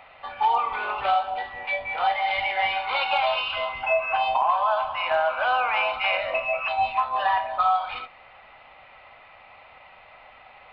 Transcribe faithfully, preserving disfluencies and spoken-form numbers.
For Rudolph, join in any reindeer game. All of the other reindeers shoot like